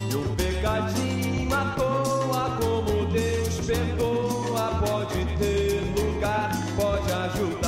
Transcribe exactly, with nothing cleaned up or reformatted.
E o pecadinho à toa, como Deus perdoa, pode ter lugar, pode ajudar.